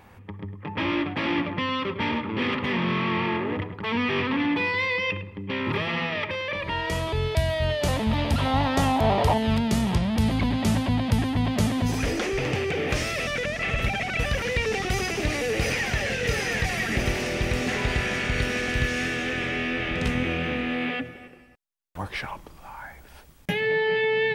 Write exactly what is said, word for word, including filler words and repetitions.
Workshop.